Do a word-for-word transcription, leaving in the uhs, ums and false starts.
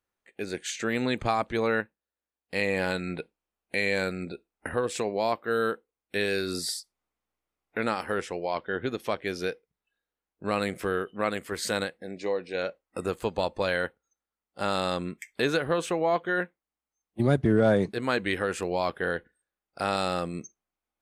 is extremely popular, and and Herschel Walker is, or not Herschel Walker. Who the fuck is it? Running for running for Senate in Georgia, the football player. Um, is it Herschel Walker? You might be right. It might be Herschel Walker. Um,